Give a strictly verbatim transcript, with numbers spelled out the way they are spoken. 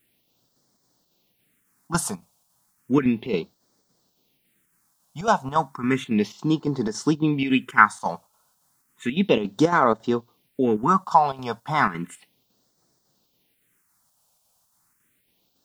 Listen, wooden pig. You have no permission to sneak into the Sleeping Beauty castle, so you better get out of here or we're calling your parents.